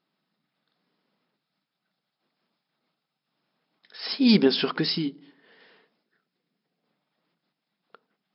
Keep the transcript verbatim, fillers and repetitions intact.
Si, bien sûr que si.